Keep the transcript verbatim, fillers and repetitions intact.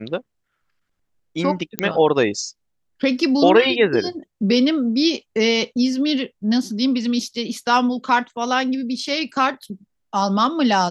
şimdi. Çok İndik mi güzel. oradayız. Peki bunlar Orayı gezeriz. için benim bir e, İzmir nasıl diyeyim bizim işte İstanbul kart falan gibi bir şey kart almam mı lazım?